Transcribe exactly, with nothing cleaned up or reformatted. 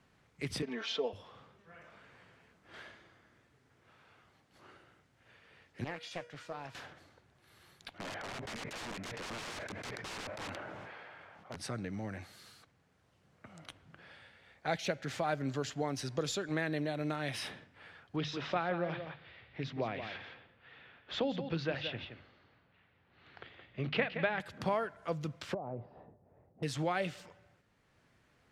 It's in your soul. In Acts chapter five, on Sunday morning. Acts chapter five and verse one says, but a certain man named Ananias, with Sapphira, his wife, sold the possession and kept back part of the price his wife